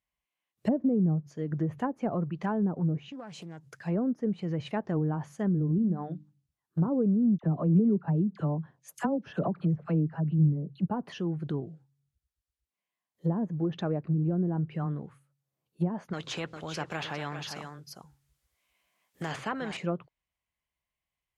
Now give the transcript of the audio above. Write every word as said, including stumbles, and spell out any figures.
Pewnej nocy, gdy stacja orbitalna unosiła się nad tkającym się ze świateł lasem Luminą, mały ninja o imieniu Kaito stał przy oknie swojej kabiny i patrzył w dół. Las błyszczał jak miliony lampionów. Jasno, ciepło, zapraszająco. Na samym środku